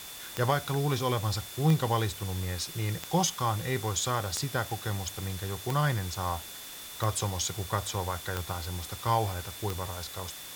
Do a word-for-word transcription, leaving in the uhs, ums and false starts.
Ja vaikka luulisi olevansa kuinka valistunut mies, niin koskaan ei voi saada sitä kokemusta, minkä joku nainen saa katsomossa, kun katsoo vaikka jotain semmoista kauheita kuivaraiskausta